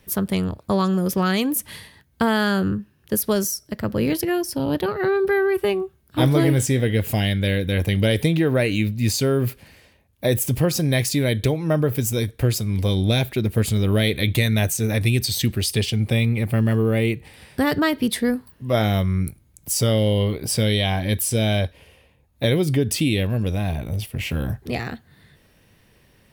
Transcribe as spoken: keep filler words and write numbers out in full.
something along those lines. Um, this was a couple years ago, so I don't remember everything. Hopefully. I'm looking to see if I can find their, their thing, but I think you're right. You you serve, it's the person next to you. And I don't remember if it's the person to the left or the person to the right. Again, that's, I think it's a superstition thing, if I remember right. That might be true. Um, so, so yeah, it's, uh, and it was good tea. I remember that. That's for sure. Yeah.